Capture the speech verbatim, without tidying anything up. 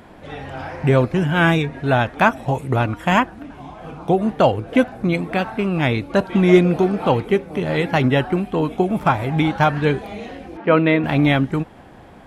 Điều thứ hai là các hội đoàn khác cũng tổ chức những các cái ngày tất niên, cũng tổ chức cái ấy, thành ra chúng tôi cũng phải đi tham dự. Cho nên anh em chúng